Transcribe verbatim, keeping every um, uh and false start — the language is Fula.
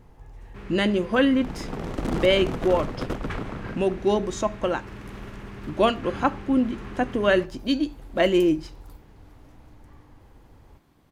nani hollit be goto mo gobu sokla gondo hakkundi tatuwalji didi baleji